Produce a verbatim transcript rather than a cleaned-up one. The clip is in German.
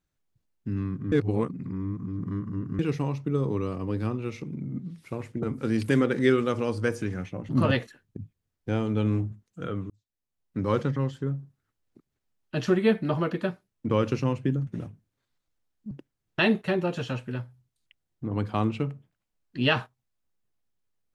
Mm, mm, oh, mm, mm, mm, mm. Schauspieler oder amerikanischer Sch Schauspieler? Also ich nehme mal, gehe davon aus, westlicher Schauspieler. Korrekt. Ja, und dann ähm, ein deutscher Schauspieler? Entschuldige, nochmal bitte. Ein deutscher Schauspieler? Ja. Nein, kein deutscher Schauspieler. Ein amerikanischer? Ja.